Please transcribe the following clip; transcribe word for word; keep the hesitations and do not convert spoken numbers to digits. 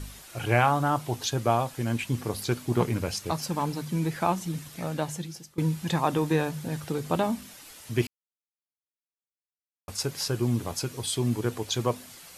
reálná potřeba finančních prostředků do investic. A co vám zatím vychází? Dá se říct aspoň řádově, jak to vypadá? dvacet sedm dvacet osm bude potřeba